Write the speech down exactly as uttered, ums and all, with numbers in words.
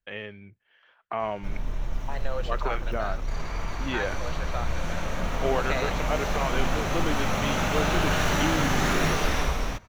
and um. I know what you're talking about. Yeah. I know what you're talking about. Or okay. there's some other song. It was literally just me. It was literally just me.